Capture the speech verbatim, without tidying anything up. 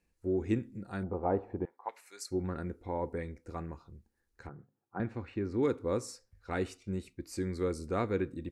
wo hinten ein Bereich für den Kopf ist, wo man eine Powerbank dran machen kann. Einfach hier so etwas reicht nicht, beziehungsweise da werdet ihr die